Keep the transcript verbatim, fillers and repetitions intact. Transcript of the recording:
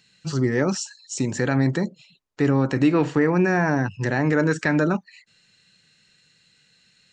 sus videos, sinceramente, pero te digo, fue una gran, gran escándalo